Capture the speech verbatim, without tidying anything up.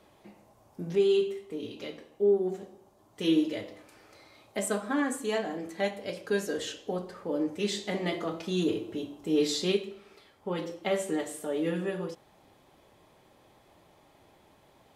véd téged, óv téged. Ez a ház jelenthet egy közös otthont is, ennek a kiépítését, hogy ez lesz a jövő, hogy